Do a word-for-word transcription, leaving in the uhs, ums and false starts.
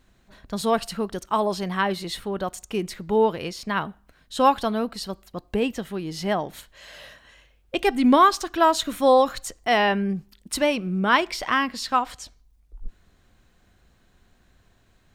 Dan zorg toch ook dat alles in huis is voordat het kind geboren is. Nou, zorg dan ook eens wat, wat beter voor jezelf. Ik heb die masterclass gevolgd. Um, twee mics aangeschaft.